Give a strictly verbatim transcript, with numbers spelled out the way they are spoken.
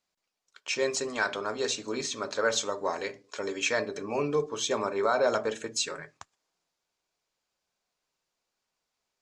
Ci ha insegnato una via sicurissima attraverso la quale, tra le vicende del mondo, possiamo arrivare alla perfezione.